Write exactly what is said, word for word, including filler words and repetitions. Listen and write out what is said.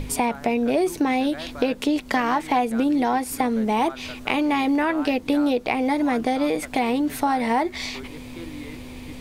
What's happened is my little calf has been lost somewhere and I am not getting it, and her mother is crying for her.